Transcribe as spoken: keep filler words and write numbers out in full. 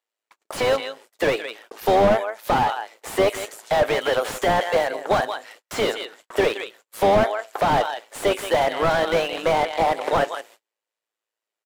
two, three, four, five, six, every little step, and one, two, three, four, five, six, and Running Man, and one,